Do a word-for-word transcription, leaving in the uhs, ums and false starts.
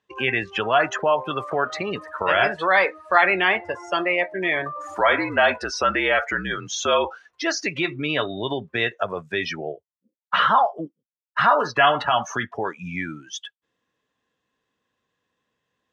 It is July twelfth to the fourteenth, correct? That is right. Friday night to Sunday afternoon. Friday night to Sunday afternoon. So just to give me a little bit of a visual, how how is downtown Freeport used?